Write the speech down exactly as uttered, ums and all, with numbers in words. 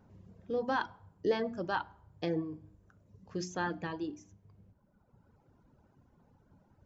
lobak, lamb kebab, and quesadillas.